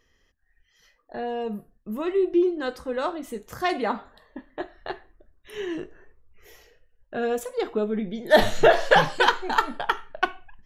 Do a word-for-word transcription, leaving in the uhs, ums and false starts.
Euh, volubile notre lore et c'est très bien. euh, ça veut dire quoi volubile?